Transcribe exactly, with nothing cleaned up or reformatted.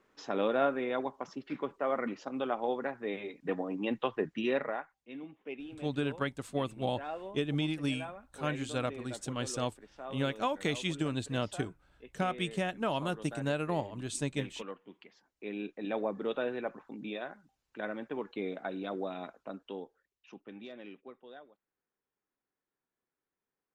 Salvadora de Aguas Pacífico estaba realizando las obras de, de movimientos de tierra en un perímetro. Did it break the fourth wall? It immediately conjures that up, at least to myself, and you're like, oh, okay, she's doing this now too. Copycat? No, I'm not thinking that at all. I'm just thinking. El, el agua brota desde la profundidad, claramente porque hay agua tanto suspendida en el cuerpo de agua.